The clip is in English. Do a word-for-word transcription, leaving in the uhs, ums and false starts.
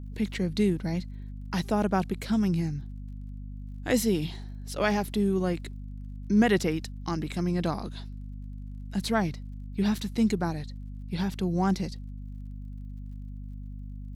Picture of dude, right? I thought about becoming him. I see. So I have to, like, meditate on becoming a dog. That's right. You have to think about it. You have to want it.